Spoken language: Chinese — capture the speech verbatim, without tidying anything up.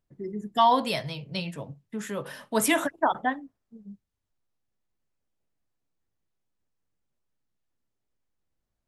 对，就是糕点那那种，就是我其实很少单，嗯